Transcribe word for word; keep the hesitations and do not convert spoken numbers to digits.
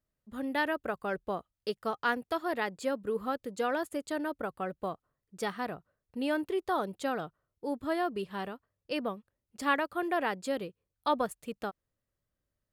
ଭଣ୍ଡାର ପ୍ରକଳ୍ପ ଏକ ଆନ୍ତଃରାଜ୍ୟ ବୃହତ୍ ଜଳସେଚନ ପ୍ରକଳ୍ପ ଯାହାର ନିୟନ୍ତ୍ରିତ ଅଞ୍ଚଳ ଉଭୟ ବିହାର ଏବଂ ଝାଡ଼ଖଣ୍ଡ ରାଜ୍ୟରେ ଅବସ୍ଥିତ ।